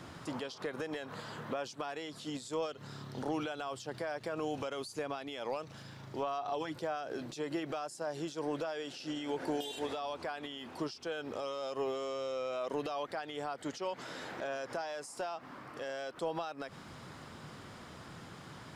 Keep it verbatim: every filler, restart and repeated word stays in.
گەشتکردنیان بە ژمارەیەکی زۆر ڕوو لە ناوچەکەکەن و بەرەو سلێمانیە ڕۆن و ئەوەی کە جێگەی باسە هیچ ڕووداوێکی وەکو ڕووداوەکانی کوشتن ڕووداوەکانی هاتوچۆ تا ئێستا تۆمار نەکرد.